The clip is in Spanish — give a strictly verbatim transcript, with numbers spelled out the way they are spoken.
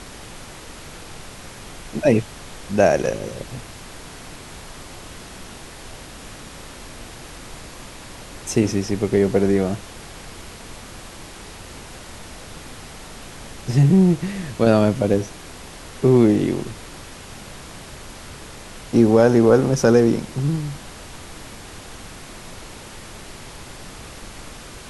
Ahí. Dale, dale, dale. Sí, sí, sí, porque yo perdí, va. Bueno, me parece. Uy, uy. Igual, igual me sale bien.